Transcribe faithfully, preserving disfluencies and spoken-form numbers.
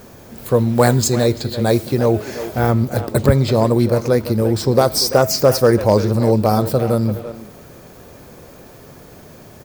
from Wednesday night to tonight, you know, um, it, it brings you on a wee bit, like, you know, so that's that's that's very positive. And Owen Ban fitted in